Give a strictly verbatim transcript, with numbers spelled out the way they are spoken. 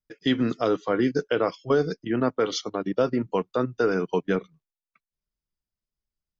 Ibn al-Farid era juez y una personalidad importante del gobierno.